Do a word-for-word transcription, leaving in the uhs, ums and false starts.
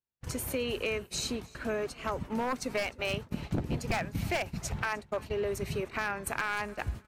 to see if she could help motivate me into getting fit and hopefully lose a few pounds. And